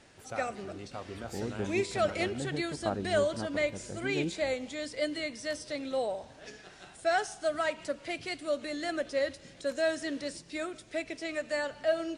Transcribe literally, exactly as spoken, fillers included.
government. We shall introduce a bill to make three changes in the existing law. First, the right to picket will be limited to those in dispute picketing at their own